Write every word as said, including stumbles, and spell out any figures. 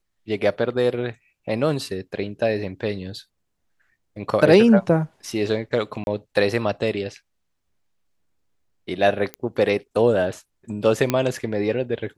Llegué a perder en once treinta desempeños. En co- eso era- Treinta. sí, eso eran como trece materias y las recuperé todas. En dos semanas que me dieron de